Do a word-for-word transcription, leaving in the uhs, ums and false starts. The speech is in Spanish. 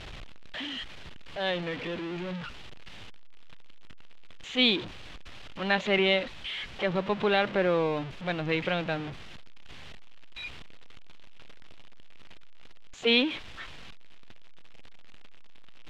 Ay, no, qué risa. Sí, una serie que fue popular, pero bueno, seguí preguntando. Sí.